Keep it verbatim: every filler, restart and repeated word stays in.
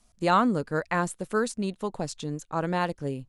The onlooker asks the first needful questions automatically.